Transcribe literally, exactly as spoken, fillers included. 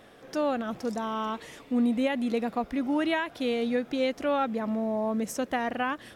È nato da un'idea di Lega Coop Liguria che io e Pietro abbiamo messo a terra